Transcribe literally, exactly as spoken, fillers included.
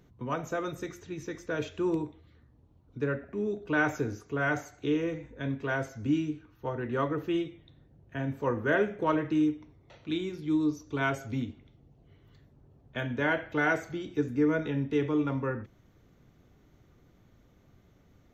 one seven six three six dash two, there are two classes, class A and class B for radiography, and for weld quality, please use class B. And that class B is given in table number